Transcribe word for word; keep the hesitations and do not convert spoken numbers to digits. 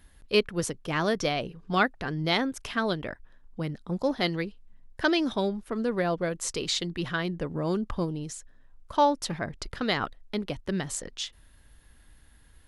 It was a gala day marked on Nan's calendar when Uncle Henry, coming home from the railroad station behind the roan ponies, called to her to come out and get the message.